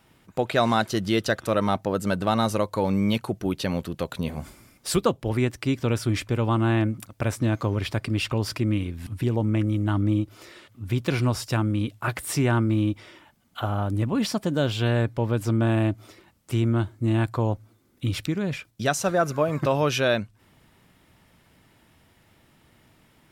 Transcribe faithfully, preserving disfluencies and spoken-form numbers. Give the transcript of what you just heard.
Pokiaľ máte dieťa, ktoré má povedzme dvanásť rokov, nekupujte mu túto knihu. Sú to poviedky, ktoré sú inšpirované presne ako hovoríš takými školskými vylomeninami, výtržnosťami, akciami. A nebojíš sa teda, že povedzme tým nejako inšpiruješ? Ja sa viac bojím toho, že